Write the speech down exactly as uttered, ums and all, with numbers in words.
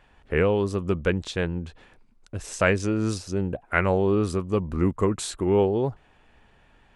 tales of the bench and assizes and annals of the Bluecoat School.